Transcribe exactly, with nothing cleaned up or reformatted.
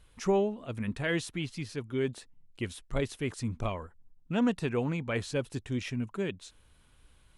Control of an entire species of goods gives price-fixing power, limited only by substitution of goods.